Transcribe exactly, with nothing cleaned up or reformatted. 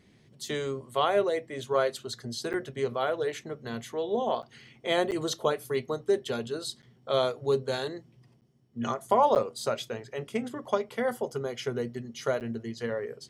to violate these rights was considered to be a violation of natural law. And it was quite frequent that judges uh, would then not follow such things. And kings were quite careful to make sure they didn't tread into these areas.